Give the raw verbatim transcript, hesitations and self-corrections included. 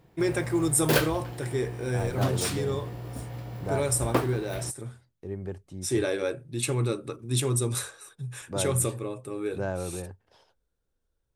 Mentre anche uno Zambrotta che eh, Dai, era dai, va bene. mancino, Dai, però stava anche lui a destra. era Sì, invertito. dai, vai, diciamo, da- da- diciamo, Zam- Vai, diciamo dici- Zambrotta, va bene. dai, va bene.